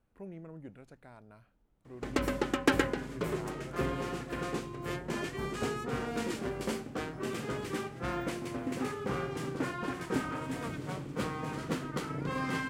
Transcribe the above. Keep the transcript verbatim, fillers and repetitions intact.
พรุ่งนี้มันวันหยุดราชการนะรู้ดี